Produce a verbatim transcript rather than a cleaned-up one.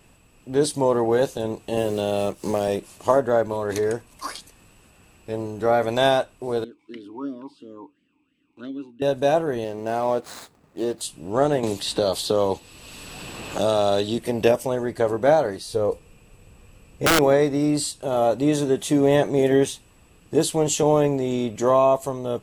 this motor with, and, and uh, my hard drive motor here. Been driving that with it as well, so that was a dead battery, and now it's it's running stuff. So uh, you can definitely recover batteries. So anyway, these uh, these are the two amp meters. This one's showing the draw from the